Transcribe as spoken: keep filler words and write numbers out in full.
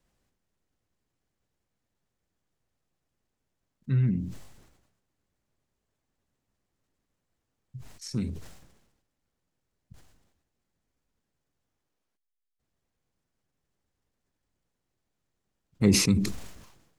Hum, sim. Aí sim.